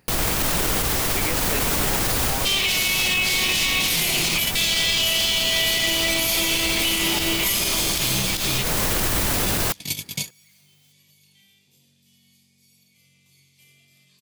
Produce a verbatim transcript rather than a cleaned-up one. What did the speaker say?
biggest size to small.